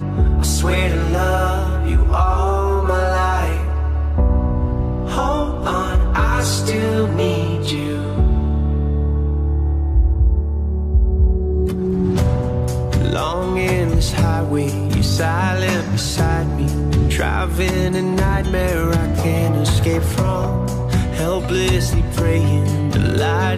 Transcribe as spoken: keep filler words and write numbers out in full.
I swear to love you all my life. Hold on, I still need you. Long in this highway, you're silent beside me, driving a nightmare I can't escape from, helplessly praying the light